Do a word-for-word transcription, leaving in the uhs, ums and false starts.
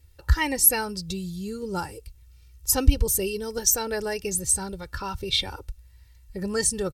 What kind of sounds do you like? Some people say, you know, the sound I like is the sound of a coffee shop. I can listen to a